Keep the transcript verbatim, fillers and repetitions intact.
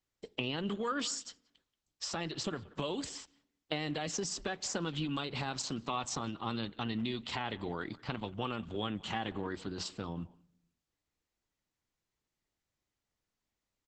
and worst, sort of both. And I suspect some of you might have some thoughts on, on, a, on a new category, kind of a one-on-one category for this film.